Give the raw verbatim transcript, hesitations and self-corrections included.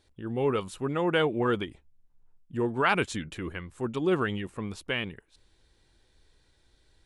Your motives were no doubt worthy. Your gratitude to him for delivering you from the Spaniards